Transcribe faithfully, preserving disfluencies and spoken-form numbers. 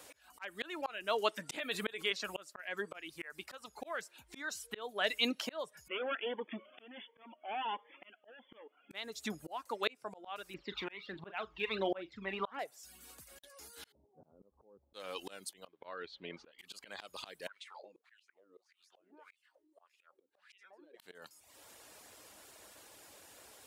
I really want to know what the damage mitigation was for everybody here, because of course, Fierce still led in kills. They were able to finish them off and also managed to walk away from a lot of these situations without giving away too many lives. Yeah, and of course, uh, Lens being on the Varus means that you're just going to have the high damage for all the piercing arrows. Just like, fair.